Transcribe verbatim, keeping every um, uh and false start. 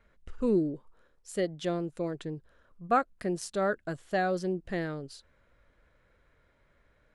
"Pooh," said John Thornton. "Buck can start a thousand pounds."